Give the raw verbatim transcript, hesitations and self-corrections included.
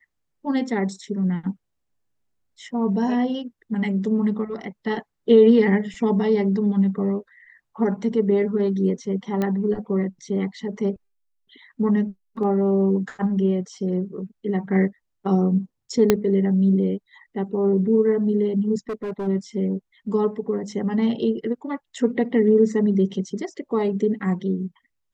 ফোনে চার্জ ছিল না। সবাই মানে একদম মনে করো একটা এরিয়ার সবাই একদম মনে করো ঘর থেকে বের হয়ে গিয়েছে, খেলাধুলা করেছে একসাথে, মনে করো গান গেয়েছে এলাকার আহ ছেলে পেলেরা মিলে, তারপর বুড়োরা মিলে নিউজ পেপার পড়েছে, গল্প করেছে। মানে এই এরকম একটা ছোট্ট একটা রিলস আমি দেখেছি জাস্ট কয়েকদিন আগেই।